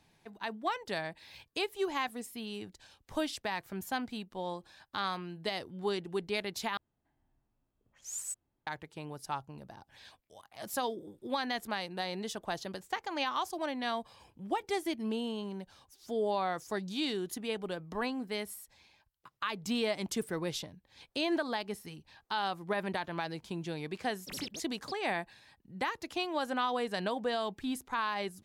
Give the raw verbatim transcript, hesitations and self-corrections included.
I wonder if you have received pushback from some people um, that would, would dare to challenge Doctor King was talking about. So, one, that's my, my initial question. But secondly, I also want to know, what does it mean for for you to be able to bring this idea into fruition in the legacy of Reverend Doctor Martin Luther King Junior? Because to, to be clear, Doctor King wasn't always a Nobel Peace Prize